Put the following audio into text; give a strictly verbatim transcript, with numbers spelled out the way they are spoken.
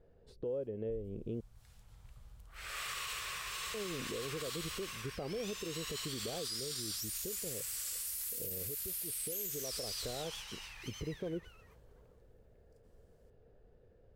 história, né? Em, em... É um jogador de, de tamanha representatividade, né? De, de tanta é, repercussão de lá pra cá, e principalmente